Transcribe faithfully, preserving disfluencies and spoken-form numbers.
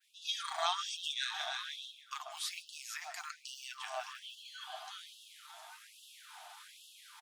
ये राज है और उसी की जिक्र की जाए।